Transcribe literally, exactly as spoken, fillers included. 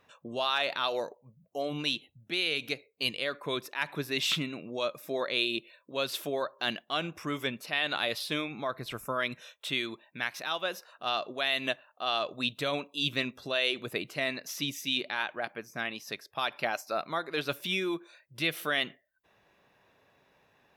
why our only big, in air quotes, acquisition for a was for an unproven ten. I assume Mark is referring to Max Alves, uh, when uh, we don't even play with a ten. C C at Rapids ninety-six podcast. Uh, Mark, there's a few different